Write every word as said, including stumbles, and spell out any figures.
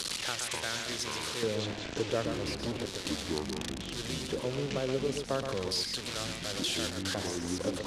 Cast the boundaries of the clear, the darkness entered the flame. Relieved only by little sparkles, given off by the sharp crests of